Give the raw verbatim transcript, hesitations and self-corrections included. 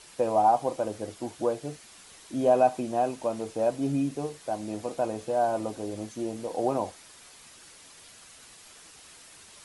te va a fortalecer tus huesos y a la final, cuando seas viejito, también fortalece a lo que viene siendo, o bueno,